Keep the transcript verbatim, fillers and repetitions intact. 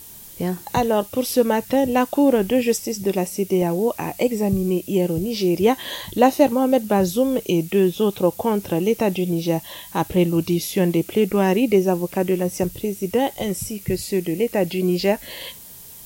Bien. Alors, pour ce matin, la Cour de justice de la CEDEAO a examiné hier au Nigeria l'affaire Mohamed Bazoum et deux autres contre l'État du Niger. Après l'audition des plaidoiries des avocats de l'ancien président ainsi que ceux de l'État du Niger,